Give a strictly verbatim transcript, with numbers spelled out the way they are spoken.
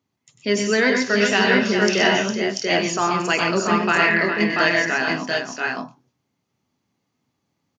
His lyrics foreshadowed his death in songs like Open Fire and Thug Style.